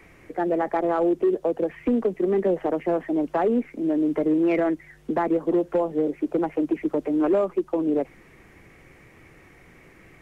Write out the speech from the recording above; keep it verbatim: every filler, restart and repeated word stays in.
de la carga útil otros cinco instrumentos desarrollados en el país, en donde intervinieron varios grupos del sistema científico-tecnológico, universitarios,